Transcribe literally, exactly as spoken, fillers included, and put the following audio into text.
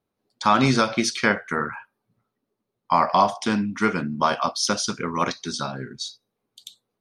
Tanizaki's characters are often driven by obsessive erotic desires.